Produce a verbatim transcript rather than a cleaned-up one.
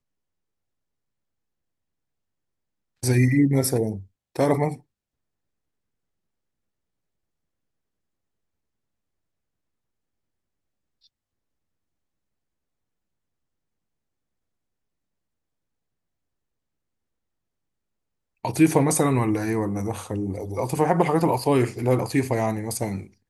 زي ايه مثلا؟ تعرف مثلا؟ قطيفة مثلا ولا ايه؟ ولا ادخل القطيفة؟ بحب الحاجات القطايف اللي هي القطيفة يعني مثلا.